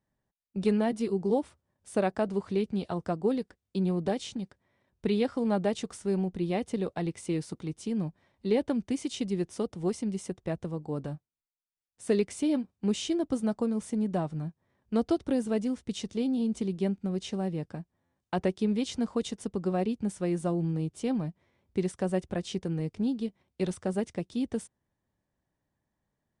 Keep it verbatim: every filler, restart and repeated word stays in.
Геннадий Углов, сорокадвухлетний алкоголик и неудачник, приехал на дачу к своему приятелю Алексею Суклетину летом тысяча девятьсот восемьдесят пятого года. С Алексеем мужчина познакомился недавно, но тот производил впечатление интеллигентного человека, а таким вечно хочется поговорить на свои заумные темы, пересказать прочитанные книги и рассказать какие-то